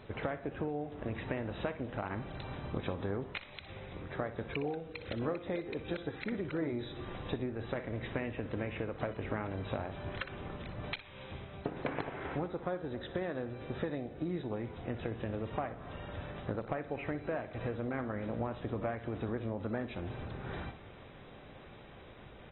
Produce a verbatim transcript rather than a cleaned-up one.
Retract the tool and expand a second time, which I'll do. Retract the tool and rotate it just a few degrees to do the second expansion to make sure the pipe is round inside. Once the pipe is expanded, the fitting easily inserts into the pipe. Now the pipe will shrink back. It has a memory and it wants to go back to its original dimension.